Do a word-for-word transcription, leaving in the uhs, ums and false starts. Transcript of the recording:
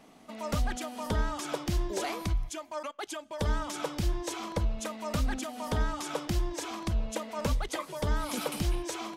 Jump around. What? Jump around. Jump around. Jump around. Jump around. Jump around. Jump around.